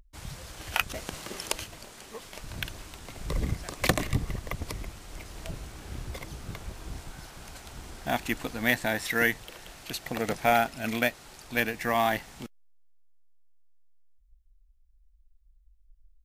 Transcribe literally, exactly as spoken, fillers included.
After you put the metho through, just pull it apart and let let it dry.